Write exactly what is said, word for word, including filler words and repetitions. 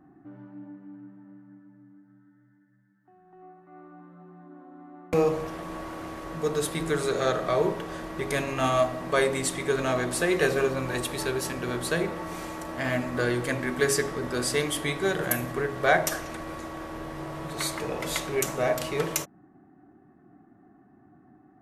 Uh, both the speakers are out. You can uh, buy these speakers on our website as well as on the H P Service Center website, and uh, you can replace it with the same speaker and put it back. Just uh, screw it back here.